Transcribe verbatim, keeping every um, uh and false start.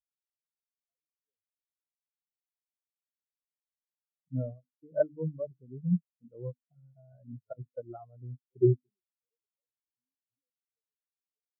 آه، في ألبوم برضه ليهم اللي هو بتاع المسلسل اللي عملوه ريفو.